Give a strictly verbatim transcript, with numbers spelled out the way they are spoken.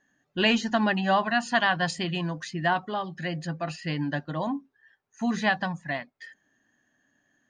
L'eix de maniobra serà d'acer inoxidable al tretze per cent de crom, forjat en fred.